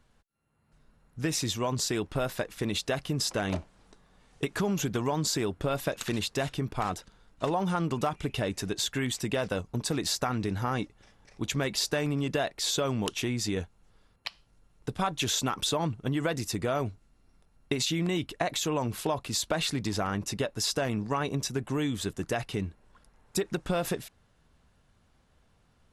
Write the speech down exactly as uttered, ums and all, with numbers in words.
This is Ronseal Perfect Finish decking stain. It comes with the Ronseal Perfect Finish decking pad, a long-handled applicator that screws together until it's standing height, which makes staining your decks so much easier. The pad just snaps on and you're ready to go. Its unique extra-long flock is specially designed to get the stain right into the grooves of the decking. Dip the Perfect